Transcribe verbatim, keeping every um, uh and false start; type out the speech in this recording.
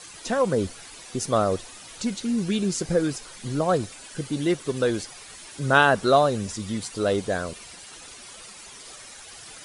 Tell me, he smiled, did you really suppose life could be lived on those mad lines you used to lay down?